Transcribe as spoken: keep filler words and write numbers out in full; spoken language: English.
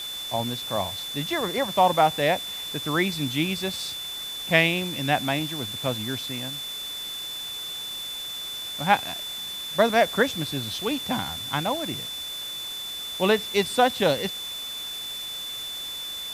on this cross. Did you ever, you ever thought about that? That the reason Jesus came in that manger was because of your sin? Well, how, Brother Matt, Christmas is a sweet time. I know it is. Well, it's it's such a it's